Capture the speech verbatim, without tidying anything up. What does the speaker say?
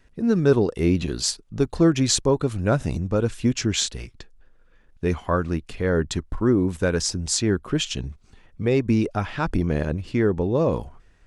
In the Middle Ages, the clergy spoke of nothing but a future state. They hardly cared to prove that a sincere Christian may be a happy man here below.